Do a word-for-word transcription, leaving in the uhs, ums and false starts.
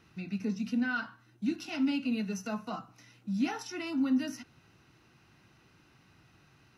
because you cannot, you can't make any of this stuff up. Yesterday when this